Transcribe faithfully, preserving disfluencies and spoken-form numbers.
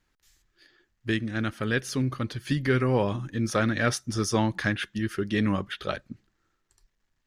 Wegen einer Verletzung konnte Figueroa in seiner ersten Saison kein Spiel für Genua bestreiten.